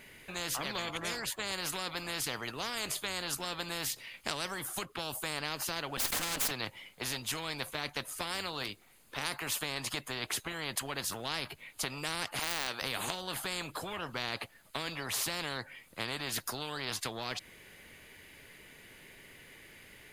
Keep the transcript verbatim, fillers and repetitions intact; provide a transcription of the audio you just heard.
this. I'm every Bears fan is loving this. Every Lions fan is loving this. Hell, every football fan outside of Wisconsin is enjoying the fact that finally Packers fans get to experience what it's like to not have a Hall of Fame quarterback under center, and it is glorious to watch.